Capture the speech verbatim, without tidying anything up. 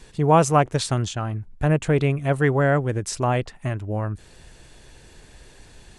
He was like the sunshine, penetrating everywhere with its light and warmth.